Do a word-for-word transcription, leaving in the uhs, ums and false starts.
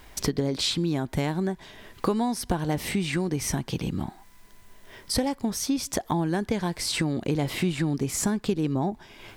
de l'alchimie interne commence par la fusion des cinq éléments. Cela consiste en l'interaction et la fusion des cinq éléments